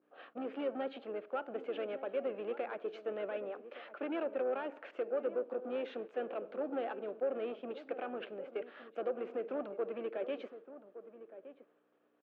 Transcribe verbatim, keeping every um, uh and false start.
внесли значительный вклад в достижение победы в Великой Отечественной войне. К примеру, Первоуральск в те годы был крупнейшим центром трубной, огнеупорной и химической промышленности. За доблестный труд в годы Великой Отечественной